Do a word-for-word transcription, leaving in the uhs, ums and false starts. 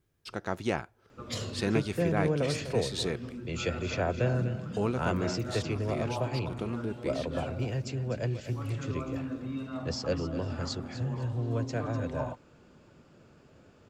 καβιά, σε ένα γεφυράκι στη θέση Ζέπη. Όλα τα μέρη της συμμαθίας του σκοτώνονται επίσης.